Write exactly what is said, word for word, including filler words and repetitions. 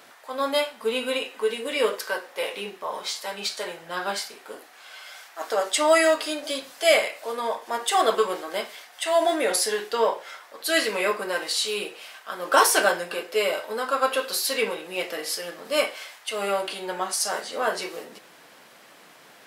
このねグリグリグリグリを使ってリンパを下に下に流していく。あとは腸腰筋っていって、この、まあ、腸の部分のね腸もみをするとお通じも良くなるし、あのガスが抜けてお腹がちょっとスリムに見えたりするので、腸腰筋のマッサージは自分で